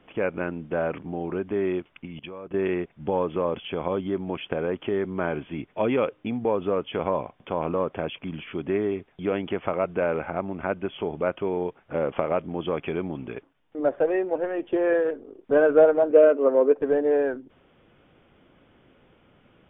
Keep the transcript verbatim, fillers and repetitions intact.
کردن در مورد ایجاد بازارچه‌های مشترک مرزی. آیا این بازارچه‌ها تا حالا تشکیل شده یا اینکه فقط در همون حد صحبت و فقط مذاکره مونده؟ مسئله مهمی که به نظر من در روابط بین